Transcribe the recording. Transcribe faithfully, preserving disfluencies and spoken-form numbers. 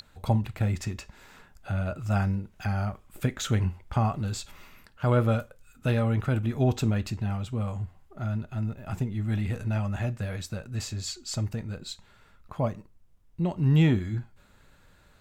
complicated uh, than our fixed-wing partners. However, they are incredibly automated now as well. And, and I think you really hit the nail on the head there, is that this is something that's quite not new,